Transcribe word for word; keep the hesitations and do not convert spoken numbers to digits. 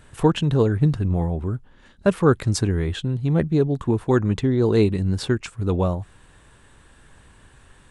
Fortune-teller hinted, moreover, that for a consideration he might be able to afford material aid in the search for the well.